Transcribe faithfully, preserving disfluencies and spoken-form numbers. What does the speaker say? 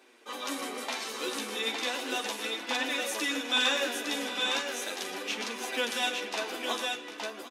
Özünü